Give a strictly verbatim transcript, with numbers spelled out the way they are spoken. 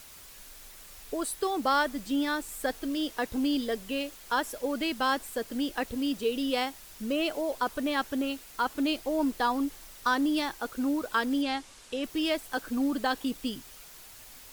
उस तों बाद जि'यां सतमीं अठमीं लग्गे अस ओह्दे बाद सतमीं अठमीं जेह्ड़ी ऐ में ओह् अपने अपने अपने home town आह्न्नियै Akhnoor आह्न्नियै APS Akhnoor दा कीती।